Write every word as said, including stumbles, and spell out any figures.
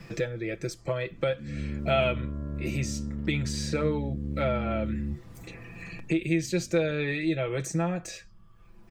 identity at this point, but um, he's being so um, he, he's just a, you know, it's not